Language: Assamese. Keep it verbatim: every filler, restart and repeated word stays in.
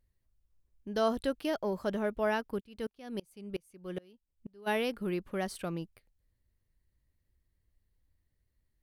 দহটকীয়া ঔষধৰ পৰা কোটিটকীয়া মেচিন বেচিবলৈ দুৱাৰে ঘূৰি ফুৰা শ্ৰমিক